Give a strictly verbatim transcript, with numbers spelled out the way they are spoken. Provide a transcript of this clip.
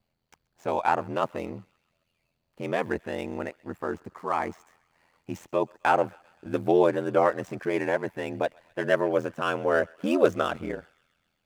So out of nothing came everything when it refers to Christ. He spoke out of the void and the darkness and created everything, but there never was a time where he was not here.